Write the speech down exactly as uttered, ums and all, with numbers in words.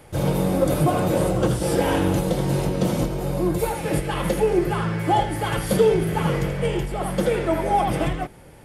The pockets full of shit. Weapons not food, not homes, not shoes, not needs. Just feed the war cannon.